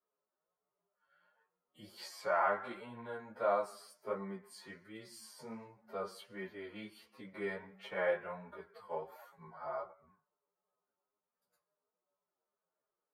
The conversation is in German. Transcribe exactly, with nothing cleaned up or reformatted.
Ich sage Ihnen das, damit Sie wissen, dass wir die richtige Entscheidung getroffen haben.